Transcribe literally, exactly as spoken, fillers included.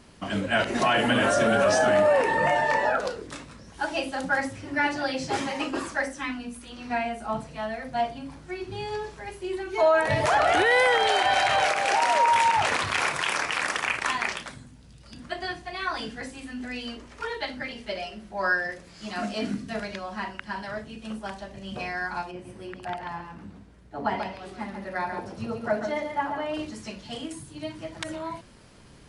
And at five minutes into this thing. Okay, so first, congratulations. I think this is the first time we've seen you guys all together, but you've renewed for season four. uh, but the finale for season three would have been pretty fitting for, you know, if the renewal hadn't come. There were a few things left up in the air, obviously, but um, the wedding was kind of a good wrap-up. Did you approach it that way, just in case you didn't get the renewal?